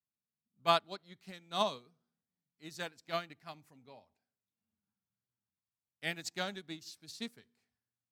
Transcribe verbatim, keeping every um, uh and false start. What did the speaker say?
But what you can know is that it's going to come from God. And it's going to be specific.